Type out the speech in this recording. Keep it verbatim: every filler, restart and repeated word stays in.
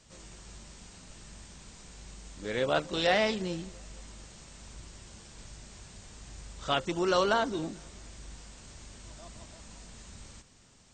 मेरे बाद कोई आया ही नहीं। खातिबुल औलाद हूं।